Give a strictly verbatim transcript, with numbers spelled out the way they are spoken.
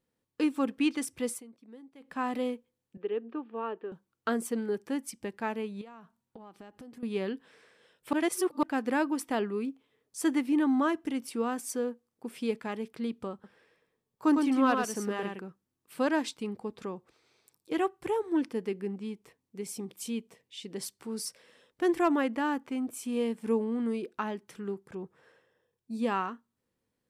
îi vorbi despre sentimente care, drept dovadă a însemnătății pe care ea o avea pentru el, fără ca dragostea lui să devină mai prețioasă cu fiecare clipă. Continuară să meargă, fără a ști încotro. Erau prea multe de gândit, de simțit și de spus pentru a mai da atenție vreunui alt lucru. Ea